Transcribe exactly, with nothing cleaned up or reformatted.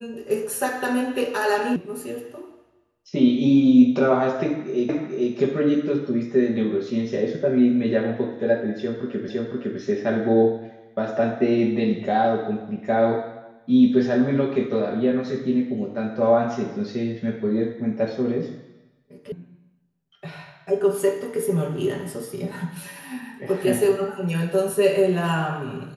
exactamente a la misma, ¿no es cierto? Sí, y trabajaste, eh, eh, ¿qué proyectos tuviste de neurociencia? Eso también me llama un poquito la atención porque, pues, porque pues, es algo bastante delicado, complicado y pues algo en lo que todavía no se tiene como tanto avance. Entonces, ¿me podrías comentar sobre eso? Hay conceptos que se me olvidan, eso sí, porque hace unos años, entonces, el, am,